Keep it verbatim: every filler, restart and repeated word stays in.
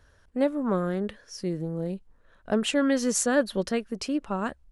"Never mind," soothingly. "I'm sure Missus Sudds will take the teapot."